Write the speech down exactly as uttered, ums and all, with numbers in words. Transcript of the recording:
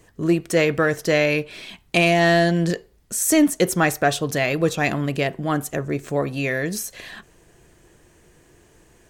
leap day, birthday. And since it's my special day, which I only get once every four years,